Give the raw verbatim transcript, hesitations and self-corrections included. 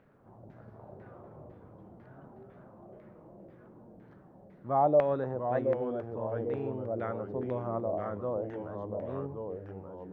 وعلى آله الطيبين الطاهرين ولعنة الله على أعدائهم أجمعين.